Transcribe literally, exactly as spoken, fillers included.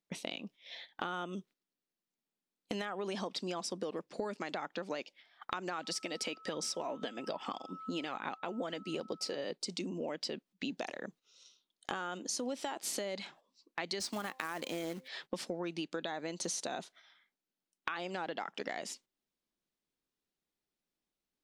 thing. Um, and that really helped me also build rapport with my doctor of like, I'm not just going to take pills, swallow them, and go home. You know, I, I want to be able to to do more to be better. Um, so with that said, I just want to add in, before we deeper dive into stuff, I am not a doctor, guys.